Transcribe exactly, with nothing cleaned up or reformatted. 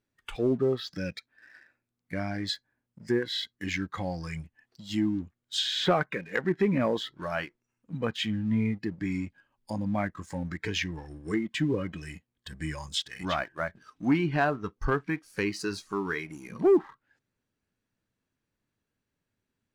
told us that, guys, this is your calling. You suck at everything else, right? But you need to be on the microphone because you are way too ugly to be on stage. Right, right. We have the perfect faces for radio. Woo!